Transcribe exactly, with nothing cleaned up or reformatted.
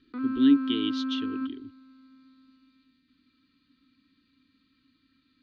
Her blank gaze chilled you.